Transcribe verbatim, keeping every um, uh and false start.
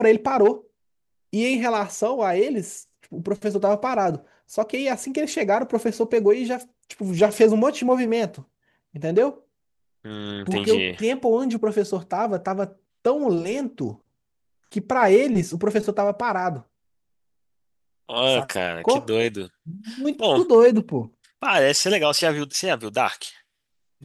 para ele parou. E em relação a eles, tipo, o professor tava parado. Só que aí, assim que eles chegaram, o professor pegou e já, tipo, já fez um monte de movimento. Entendeu? Hum, Porque o entendi. tempo onde o professor tava, tava tão lento que para eles o professor tava parado. Ó, cara, que Sacou? doido. Bom, Muito doido, pô. parece ser legal. Você já viu, você já viu Dark?